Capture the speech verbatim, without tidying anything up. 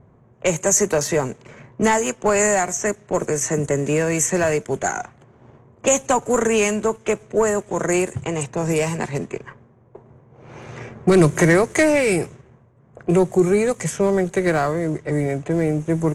esta situación. Nadie puede darse por desentendido, dice la diputada. ¿Qué está ocurriendo? ¿Qué puede ocurrir en estos días en Argentina? Bueno, creo que lo ocurrido, que es sumamente grave, evidentemente, porque